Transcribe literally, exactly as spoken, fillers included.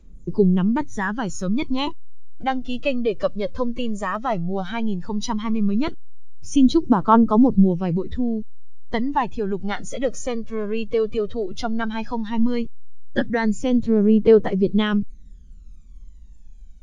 Cùng nắm bắt giá vải sớm nhất nhé. Đăng ký kênh để cập nhật thông tin giá vải mùa hai nghìn không trăm hai mươi mới nhất. Xin chúc bà con có một mùa vải bội thu. Tấn vải thiều lục ngạn sẽ được Central Retail tiêu thụ trong năm hai nghìn không trăm hai mươi. Tập đoàn Central Retail tại Việt Nam